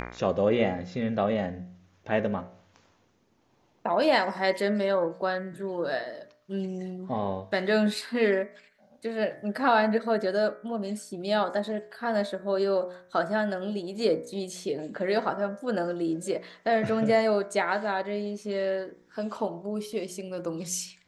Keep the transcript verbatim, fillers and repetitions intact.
小导演、新人导演拍的吗？导演我还真没有关注哎，嗯，哦，反正是就是你看完之后觉得莫名其妙，但是看的时候又好像能理解剧情，可是又好像不能理解，但是中间又夹杂着一些很恐怖血腥的东西。